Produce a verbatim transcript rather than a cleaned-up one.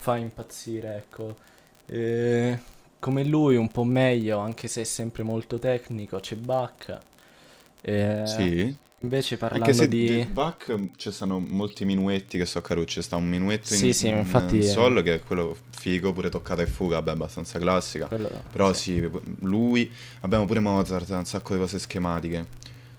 fa impazzire, ecco. E come lui un po' meglio, anche se è sempre molto tecnico, c'è Bach. E Sì. invece Anche parlando se di di... Bach ci sono molti minuetti che so carucci. Sta un minuetto in, Sì, sì, in infatti eh, sol che è quello figo, pure toccata e fuga, vabbè, abbastanza classica. quello... Però Sì. sì, lui, abbiamo pure Mozart, ha un sacco di cose schematiche.